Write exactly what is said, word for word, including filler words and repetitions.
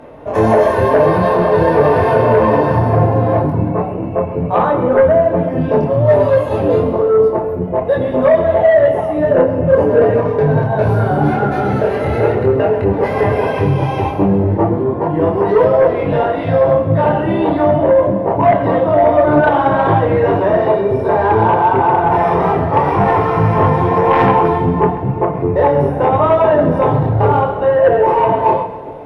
Estaba en Santa Fe.